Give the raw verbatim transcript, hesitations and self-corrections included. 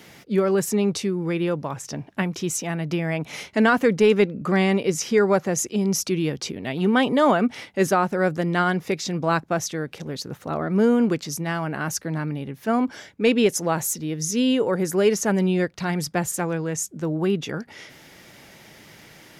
You're listening to Radio Boston. I'm Tiziana Dearing, and author David Grann is here with us in Studio two. Now, you might know him as author of the nonfiction blockbuster Killers of the Flower Moon, which is now an Oscar-nominated film. Maybe it's Lost City of Z, or his latest on the New York Times bestseller list, The Wager.